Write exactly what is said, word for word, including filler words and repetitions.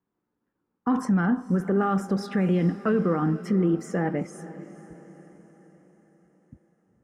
Otama was the last Australian Oberon to leave service.